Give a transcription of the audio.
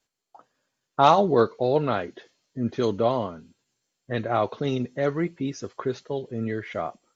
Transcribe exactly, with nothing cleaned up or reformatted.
I'll work all night until dawn and I'll clean every piece of crystal in your shop.